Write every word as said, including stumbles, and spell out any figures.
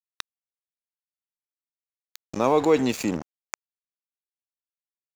новогодний фильм